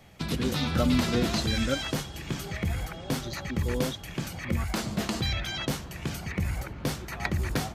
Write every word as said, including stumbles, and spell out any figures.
कम brake cylinder जिसकी cost